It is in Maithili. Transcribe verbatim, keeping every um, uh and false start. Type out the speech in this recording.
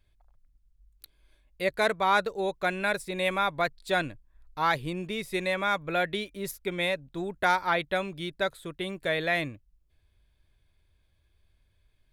एकर बाद ओ कन्नड़ सिनेमा बच्चन आ हिन्दी सिनेमा ब्लडी इश्कमे दूटा आइटम गीतक शूटिंग कयलनि।